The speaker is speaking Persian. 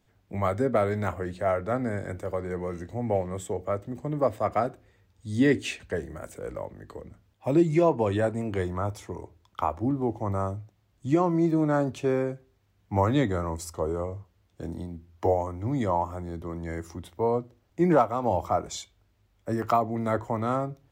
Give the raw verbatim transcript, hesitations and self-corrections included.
اومده برای نهایی کردن انتقالی بازیکن با اونا صحبت میکنه و فقط یک قیمت اعلام میکنه. حالا یا باید این قیمت رو قبول بکنن یا میدونن که ماریا گرانوفسکایا، یعنی این بانوی آهنی دنیای فوتبال، این رقم آخرش. اگه قبول نکنن